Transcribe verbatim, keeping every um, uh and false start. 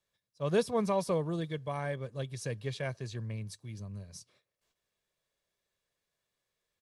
So this one's also a really good buy, but like you said, Gishath is your main squeeze on this.